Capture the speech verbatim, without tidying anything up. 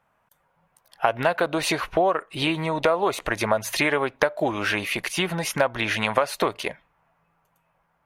Однако до сих пор ей не удалось продемонстрировать такую же эффективность на Ближнем Востоке.